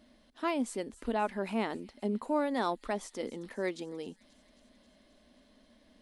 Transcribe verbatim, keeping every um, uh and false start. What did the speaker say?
Hyacinth put out her hand, and Coronel pressed it encouragingly.